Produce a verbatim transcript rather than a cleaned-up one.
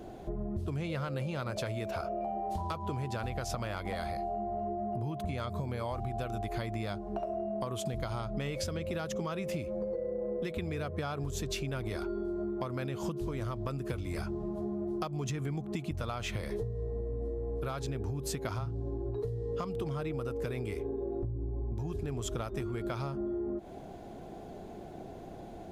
तुम्हें यहाँ नहीं आना चाहिए था। अब तुम्हें जाने का समय आ गया है। भूत की आंखों में और भी दर्द दिखाई दिया और उसने कहा, मैं एक समय की राजकुमारी थी, लेकिन मेरा प्यार मुझसे छीना गया और मैंने खुद को यहाँ बंद कर लिया। अब मुझे विमुक्ति की तलाश है। राज ने भूत से कहा, हम तुम्हारी मदद करेंगे। भूत ने मुस्कुराते हुए कहा,